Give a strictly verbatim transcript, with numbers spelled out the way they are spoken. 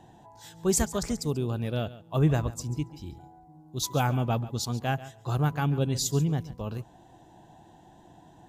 पैसा कसले चोर्यो भनेर अभिभावक चिन्तित थिए। उसको आमा बाबुको शंका घरमा काम गर्ने सोनीमाथि पर्दै